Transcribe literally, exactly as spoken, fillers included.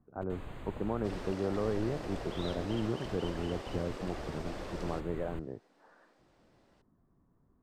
a los Pokémon pues yo lo veía y pues uno era niño, pero uno ya quedaba como cosas un poquito más de grandes.